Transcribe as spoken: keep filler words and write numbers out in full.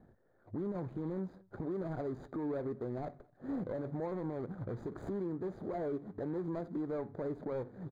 We know humans. We know how they screw everything up. And if more of them are, are succeeding this way, then this must be the place where